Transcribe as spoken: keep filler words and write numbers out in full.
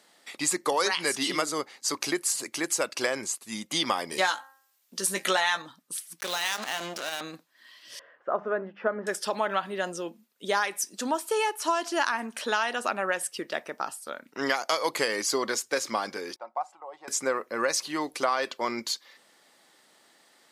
Diese goldene, Rescue. Die immer so, so glitz, glitzert, glänzt, die, die meine ich. Ja, das ist eine Glam. Das ist Glam und ähm, das ist auch so, wenn die Germany's Next Topmodel machen, die dann so, ja, jetzt, du musst dir jetzt heute ein Kleid aus einer Rescue-Decke basteln. Ja, okay, so, das, das meinte ich. Dann bastelt euch jetzt eine Rescue-Kleid und